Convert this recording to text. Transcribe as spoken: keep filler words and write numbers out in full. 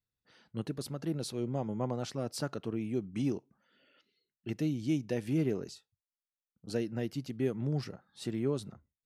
Но ты посмотри на свою маму. Мама нашла отца, который ее бил. И ты ей доверилась найти тебе мужа. Серьезно.